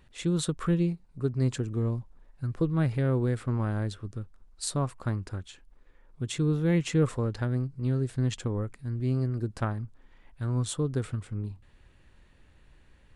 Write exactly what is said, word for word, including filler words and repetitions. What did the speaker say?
She was a pretty, good-natured girl, and put my hair away from my eyes with a soft, kind touch. But she was very cheerful at having nearly finished her work and being in good time, and was so different from me.